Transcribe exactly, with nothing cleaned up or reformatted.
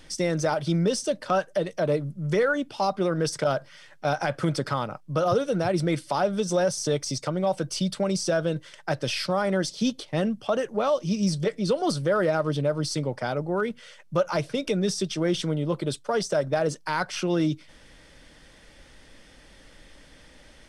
stands out. He missed a cut at, at a very popular missed cut uh, at Punta Cana. But other than that, he's made five of his last six. He's coming off a T twenty-seven at the Shriners. He can putt it well. He, he's he's almost very average in every single category. But I think in this situation, when you look at his price tag, that is actually